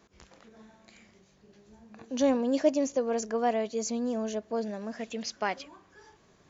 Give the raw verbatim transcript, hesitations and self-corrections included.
джой мы не хотим с тобой разговаривать извини уже поздно мы хотим спать